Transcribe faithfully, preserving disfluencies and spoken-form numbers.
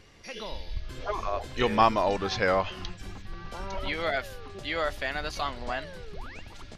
Your mama old as hell. You were a you were a fan of the song when?